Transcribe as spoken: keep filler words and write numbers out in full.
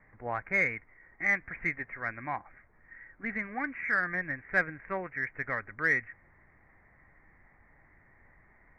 blockade and proceeded to run them off, leaving one Sherman and seven soldiers to guard the bridge.